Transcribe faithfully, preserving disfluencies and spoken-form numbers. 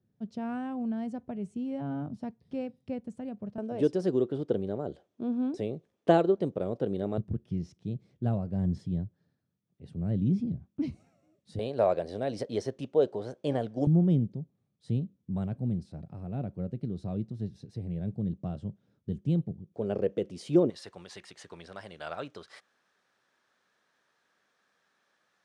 trasnochada, una desaparecida, o sea, ¿qué, qué te estaría aportando eso? Yo te aseguro que eso termina mal, uh-huh. ¿sí? Tarde o temprano termina mal porque es que la vagancia es una delicia, ¿sí? La vagancia es una delicia y ese tipo de cosas en algún momento, ¿sí? Van a comenzar a jalar. Acuérdate que los hábitos se, se generan con el paso del tiempo, con las repeticiones se, se, se comienzan a generar hábitos.